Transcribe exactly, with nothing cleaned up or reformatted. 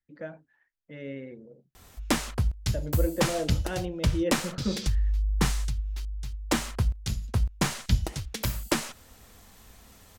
eh, también por el tema de los animes y eso.